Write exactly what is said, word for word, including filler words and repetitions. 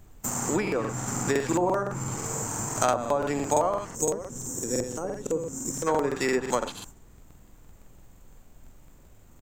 wheel, this lower uh, bulging part is inside, so you can only see this much.